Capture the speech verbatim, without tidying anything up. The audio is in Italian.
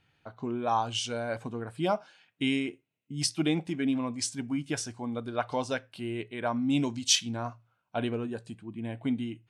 collage, fotografia, e gli studenti venivano distribuiti a seconda della cosa che era meno vicina a livello di attitudine. Quindi